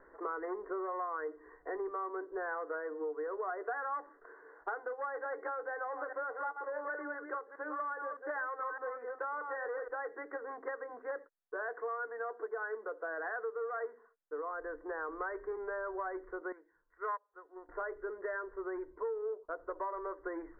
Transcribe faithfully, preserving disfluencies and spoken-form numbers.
into the line. Any moment now they will be away. That off, and away they go then on the first lap, and already we've got two riders down on the start area. Dave Vickers and Kevin Jip, they're climbing up again, but they're out of the race. The riders now making their way to the drop that will take them down to the pool at the bottom of the